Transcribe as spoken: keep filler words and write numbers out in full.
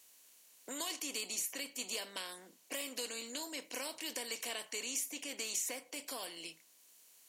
Molti dei distretti di Amman prendono il nome proprio dalle caratteristiche dei sette colli.